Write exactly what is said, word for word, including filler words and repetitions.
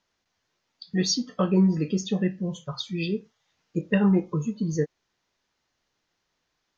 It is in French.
Le site organise les questions-réponses par sujet et permet aux utilisateurs